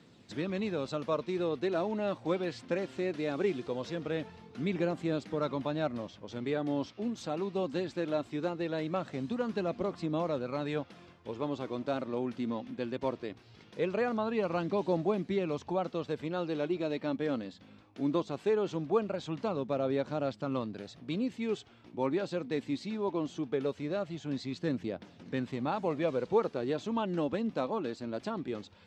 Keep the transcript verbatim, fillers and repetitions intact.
Bienvenidos al partido de la una, jueves trece de abril. Como siempre, mil gracias por acompañarnos. Os enviamos un saludo desde la ciudad de la imagen. Durante la próxima hora de radio os vamos a contar lo último del deporte. El Real Madrid arrancó con buen pie los cuartos de final de la Liga de Campeones. Un dos a cero es un buen resultado para viajar hasta Londres. Vinicius volvió a ser decisivo con su velocidad y su insistencia. Benzema volvió a ver puerta, ya suma noventa goles en la Champions.